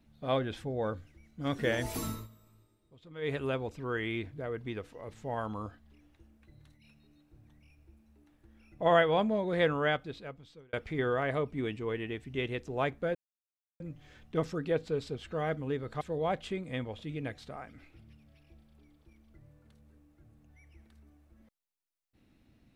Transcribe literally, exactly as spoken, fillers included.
Oh, just four. Okay. Well, somebody hit level three. That would be the a farmer. All right, well, I'm going to go ahead and wrap this episode up here. I hope you enjoyed it. If you did, hit the like button. Don't forget to subscribe and leave a comment for watching, and we'll see you next time.